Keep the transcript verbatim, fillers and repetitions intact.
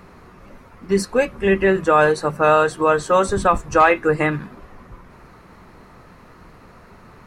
These quick little joys of hers were sources of joy to him.